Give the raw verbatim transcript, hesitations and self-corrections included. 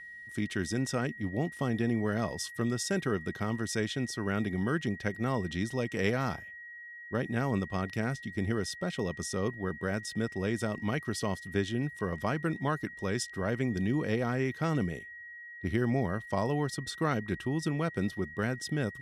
features insight you won't find anywhere else from the center of the conversation surrounding emerging technologies like A I. Right now on the podcast, you can hear a special episode where Brad Smith lays out Microsoft's vision for a vibrant marketplace driving the new A I economy. To hear more, follow or subscribe to Tools and Weapons with Brad Smith